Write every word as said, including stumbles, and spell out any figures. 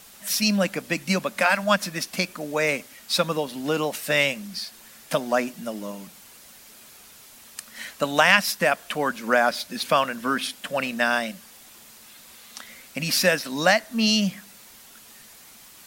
seem like a big deal, but God wants to just take away some of those little things to lighten the load. The last step towards rest is found in verse twenty-nine. And he says, let me